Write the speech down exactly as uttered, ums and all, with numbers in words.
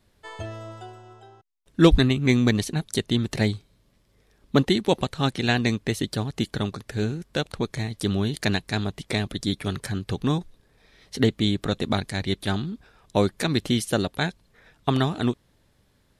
លោកអ្នកនាងនឹងមិនស្ដាប់ជាទីមេត្រីមន្ត្រីវប្បធម៌កីឡានិងទេសចរទីក្រុងកន្ទើតើបធ្វើការជាមួយគណៈកម្មាធិការប្រជាជនខណ្ឌធុកនោះស្ដីពីប្រតិបត្តិការរៀបចំឲ្យកម្មវិធីសិល្បៈអំណរអនុ